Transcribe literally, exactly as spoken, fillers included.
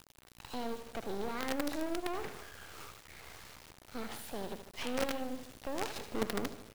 el triángulo, la serpiente, uh-huh.